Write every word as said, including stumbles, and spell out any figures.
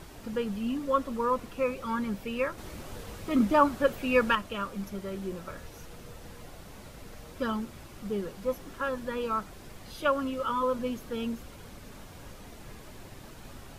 to be, do you want the world to carry on in fear? Then don't put fear back out into the universe. Don't do it. Just because they are showing you all of these things,